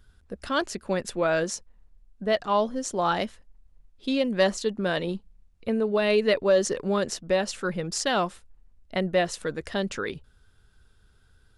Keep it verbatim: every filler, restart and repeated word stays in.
The consequence was that all his life he invested money in the way that was at once best for himself and best for the country.